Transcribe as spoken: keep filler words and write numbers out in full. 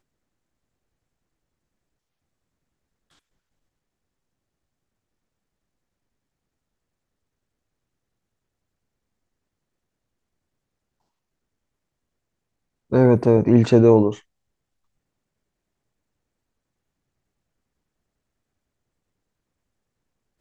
Evet, evet, ilçede olur.